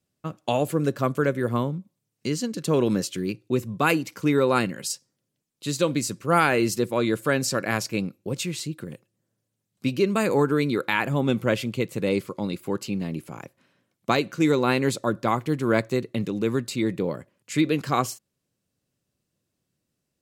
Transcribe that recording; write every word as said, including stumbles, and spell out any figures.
all from the comfort of your home, isn't a total mystery with Byte clear aligners. Just don't be surprised if all your friends start asking, what's your secret? Begin by ordering your at-home impression kit today for only fourteen ninety-five dollars. Byte clear aligners are doctor-directed and delivered to your door. Treatment costs